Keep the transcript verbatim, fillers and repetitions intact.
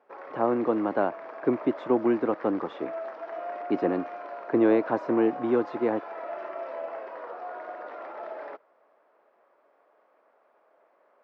닿은 것마다 금빛으로 물들었던 것이 이제는 그녀의 가슴을 미어지게 할